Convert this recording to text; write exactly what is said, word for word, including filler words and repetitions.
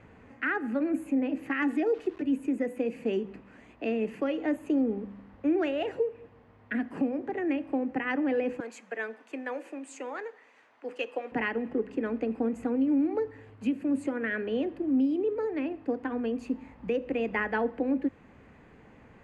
avance, né? Fazer o que precisa ser feito. É, foi, assim, um erro a compra, né? Comprar um elefante branco que não funciona, porque comprar um clube que não tem condição nenhuma de funcionamento, mínima, né? Totalmente depredada ao ponto